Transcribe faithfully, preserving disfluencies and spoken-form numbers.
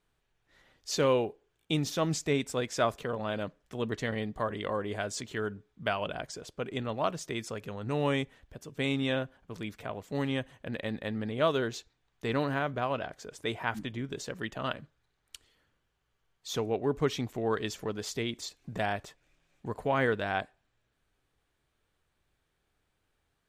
So in some states like South Carolina, the Libertarian Party already has secured ballot access. But in a lot of states like Illinois, Pennsylvania, I believe California, and, and, and many others, they don't have ballot access. They have to do this every time. So what we're pushing for is for the states that require that